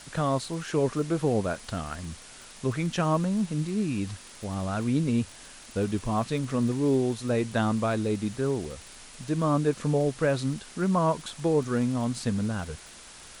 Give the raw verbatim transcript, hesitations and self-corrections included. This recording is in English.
the castle shortly before that time, looking charming indeed, while Irene, though departing from the rules laid down by Lady Dilworth, demanded from all present remarks bordering on similarity.